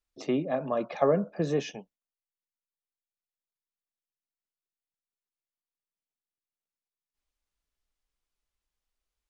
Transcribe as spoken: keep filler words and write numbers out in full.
at my current position.